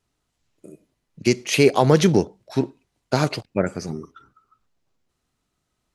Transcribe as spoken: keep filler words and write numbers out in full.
Get- Şey amacı bu. Kur- daha çok para kazanmak.